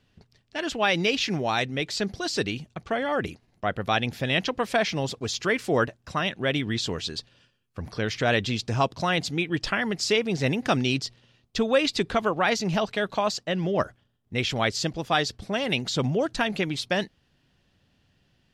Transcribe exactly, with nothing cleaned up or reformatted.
That is why Nationwide makes simplicity a priority by providing financial professionals with straightforward, client-ready resources. From clear strategies to help clients meet retirement savings and income needs, to ways to cover rising healthcare costs and more. Nationwide simplifies planning so more time can be spent